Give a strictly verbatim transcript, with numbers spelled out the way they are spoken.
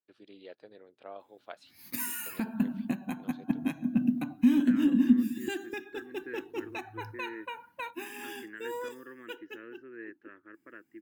preferiría tener un trabajo fácil y tener un jefe. No sé tú. Claro, no, sí, estoy totalmente de acuerdo. Creo que al final está muy romantizado eso de trabajar para ti,